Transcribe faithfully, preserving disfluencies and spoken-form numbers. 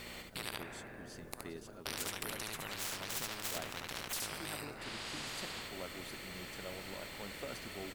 experiencing fears over regulation. Right. We have a look at the key technical levels that you need to know on Litecoin. First of all,